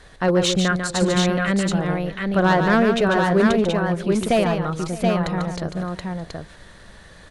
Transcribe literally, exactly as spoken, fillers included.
I wish not to marry anybody, but I'll marry Giles Winterbourne if you say I must have an alternative.